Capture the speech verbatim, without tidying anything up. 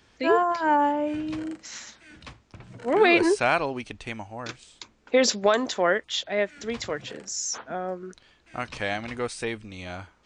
Guys. We're Ooh, waiting. A saddle, we could tame a horse. Here's one torch. I have three torches. Um. Okay, I'm gonna go save Nia.